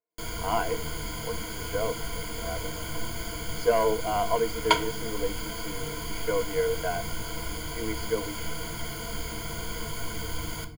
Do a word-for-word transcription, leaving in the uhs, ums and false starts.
Hi, welcome to the show. Thanks for having me. So, uh, obviously there is in relation to the show here that a few weeks ago we